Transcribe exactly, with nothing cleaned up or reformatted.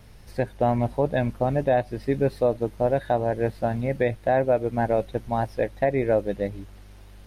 استخدام خود امکان دسترسی به سازوکار خبررسانی بهتر و به مراتب موثرتری را بدهید.